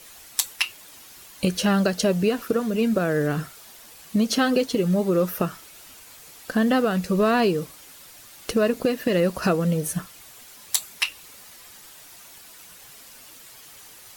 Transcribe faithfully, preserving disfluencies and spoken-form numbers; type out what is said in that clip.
Ekyanga kya Biafra omuri Mbarara n'ekyanga ekirimu oburofa kandi abantu baayo tibarikwefeerayo kuhaboneza.